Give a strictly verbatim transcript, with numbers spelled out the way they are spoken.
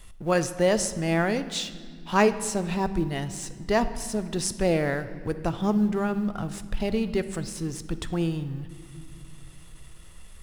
Was this marriage? Heights of happiness, depths of despair, with the humdrum of petty differences between.